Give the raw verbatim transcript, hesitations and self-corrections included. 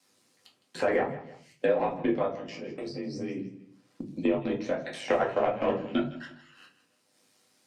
Second. It'll have to be Patrick Sheik because he's the the only Czech striker I know.